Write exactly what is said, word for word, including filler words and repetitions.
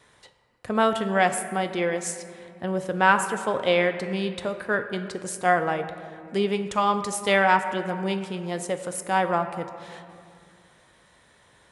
Come out and rest, my dearest, and with a masterful air Demi took her into the starlight, leaving Tom to stare after them winking as if a skyrocket.